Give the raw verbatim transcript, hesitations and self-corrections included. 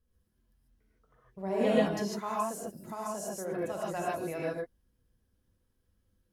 Right? And then process, process through it. Talks about the other